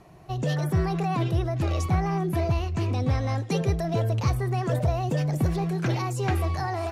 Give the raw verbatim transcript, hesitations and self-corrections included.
Eu sunt mai creativă, tu ești talențele. De-am n-am decât o viață ca să-ți demonstrezi. Dar sufletul, curaj și eu să colorez.